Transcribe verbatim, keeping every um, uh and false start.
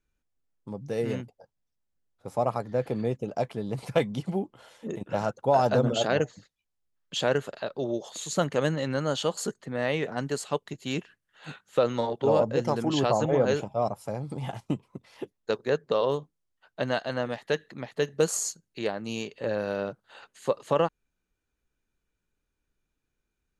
مبدئيا امم كده. في فرحك ده كمية الأكل اللي أنت هتجيبه، أنت هتقع انا دم مش قلبك. عارف مش عارف وخصوصا كمان ان انا شخص اجتماعي عندي اصحاب كتير، لو فالموضوع قضيتها اللي فول مش هعزمه وطعمية هي... مش هتعرف، فاهم يعني. ده بجد اه. انا انا محتاج محتاج بس يعني آه ف- فرح